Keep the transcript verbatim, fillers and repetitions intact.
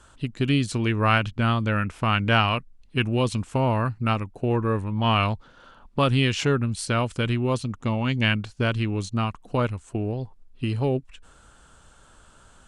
He could easily ride down there and find out. It wasn't far, not a quarter of a mile, but he assured himself that he wasn't going and that he was not quite a fool. He hoped